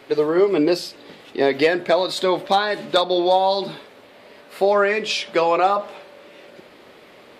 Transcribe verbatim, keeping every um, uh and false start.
to the room, and this, you know, again, pellet stove pipe, double walled, four inch going up.